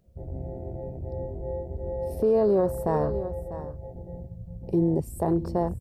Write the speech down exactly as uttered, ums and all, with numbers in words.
Feel yourself in the center